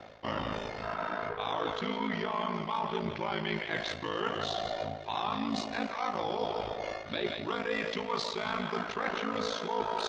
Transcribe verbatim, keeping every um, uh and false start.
Our two young mountain climbing experts, Hans and Otto, make ready to ascend the treacherous slopes